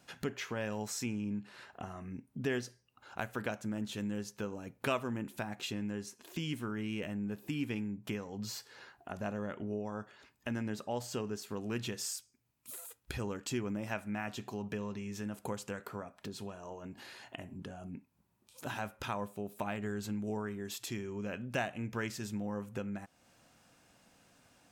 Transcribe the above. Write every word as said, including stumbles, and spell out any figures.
betrayal scene. Um, there's I forgot to mention there's the like government faction, there's thievery and the thieving guilds uh, that are at war, and then there's also this religious pillar too, and they have magical abilities, and of course they're corrupt as well, and and um, have powerful fighters and warriors too. That that embraces more of the ma-